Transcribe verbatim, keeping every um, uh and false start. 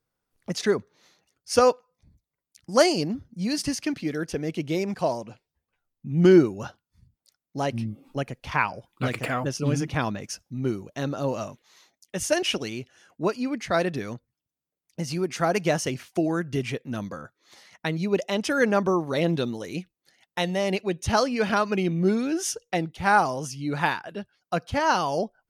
It's true. So Lane used his computer to make a game called Moo, like mm. like a cow, like, like a cow. That's the noise mm-hmm. a cow makes. Moo, M O O. Essentially, what you would try to do is you would try to guess a four-digit number, and you would enter a number randomly, and then it would tell you how many moos and cows you had. A cow